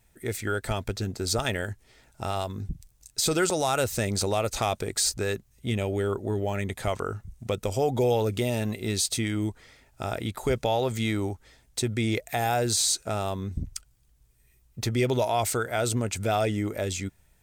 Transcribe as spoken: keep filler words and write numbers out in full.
if you're a competent designer. Um, so there's a lot of things, a lot of topics that, you know, we're we're wanting to cover. But the whole goal, again, is to uh, equip all of you to be as um, to be able to offer as much value as you